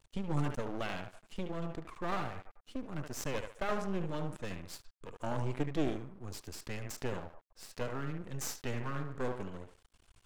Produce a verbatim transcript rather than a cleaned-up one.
He wanted to laugh. He wanted to cry. He wanted to say a thousand and one things, but all he could do was to stand still, stuttering and stammering brokenly.